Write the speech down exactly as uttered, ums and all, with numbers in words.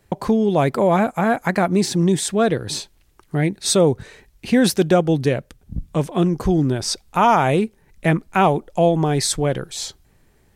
cool, like, oh, I, I, I got me some new sweaters, right? So here's the double dip of uncoolness. I am out all my sweaters.